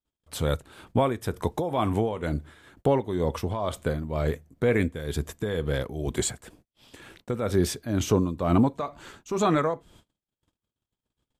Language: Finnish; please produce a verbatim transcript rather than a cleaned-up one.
Valitsetko kovan vuoden polkujuoksuhaasteen vai perinteiset T V-uutiset? Tätä siis ensi sunnuntaina, mutta Susanne Ropp